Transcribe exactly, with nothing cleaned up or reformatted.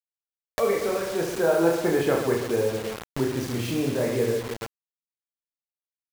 Okay, so let's just uh, let's finish up with the with this machines idea that